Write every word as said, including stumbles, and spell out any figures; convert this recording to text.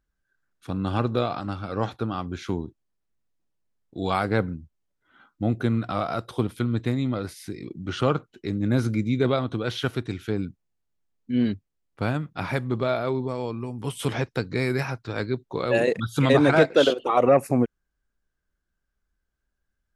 فالنهارده انا رحت مع بشوي وعجبني. ممكن أ- ادخل الفيلم تاني بس بشرط ان ناس جديده بقى ما تبقاش شافت الفيلم. امم. فاهم؟ احب بقى قوي بقى اقول لهم بصوا الحته الجايه دي هتعجبكم قوي، بس ما كأنك انت اللي بحرقش. بتعرفهم.